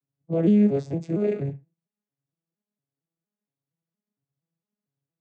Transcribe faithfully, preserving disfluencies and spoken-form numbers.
What are you listening to lately?